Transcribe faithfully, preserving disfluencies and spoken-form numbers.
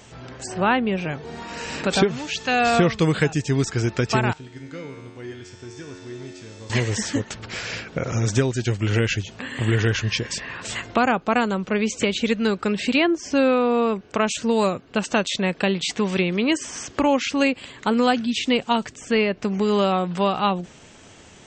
с вами же. Потому все, что... Все, что вы хотите высказать Татьяне Фельгенгауэр, но боялись это сделать, вы имеете возможность вот, сделать это в, ближайший, в ближайшем часе. Пора, пора нам провести очередную конференцию. Прошло достаточное количество времени с прошлой аналогичной акции. Это было в августе.